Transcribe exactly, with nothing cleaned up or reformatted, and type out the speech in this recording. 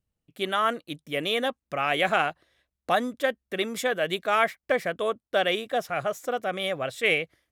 मैकिनान् इत्यनेन प्रायः पञ्चत्रिंशदधिकाष्टशतोत्तरैकसहस्रतमे वर्षे